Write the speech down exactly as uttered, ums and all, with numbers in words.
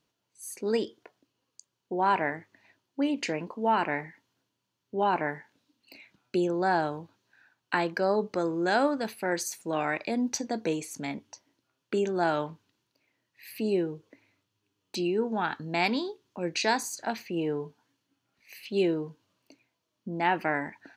Sleep. Water. We drink water. Water. Below. I go below the first floor into the basement. Below. Few. Do you want many or just a few? Few. Never.